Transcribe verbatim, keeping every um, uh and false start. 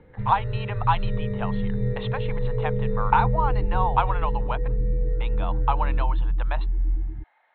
I need him. I need details here, especially if it's attempted murder. I want to know. I want to know the weapon. Bingo. I want to know, is it a domestic...